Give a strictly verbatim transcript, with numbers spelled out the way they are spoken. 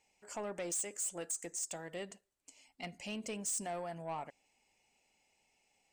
Color basics, let's get started. And painting snow and water.